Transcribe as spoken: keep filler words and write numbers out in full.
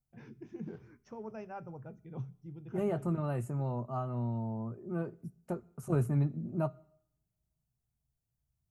しょうもないなと思ったんですけど、自分で考えて。いやいや、とんでもないです。もう、あのー、そうですね、な